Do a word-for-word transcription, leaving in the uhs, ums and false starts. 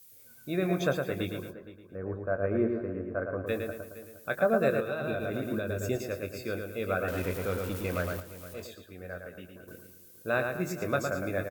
Y ve muchas películas. Le gusta reírse y estar contenta. Acaba de rodar la película de ciencia ficción Eva del director Quique Maña. Es su primera película. La actriz que más admira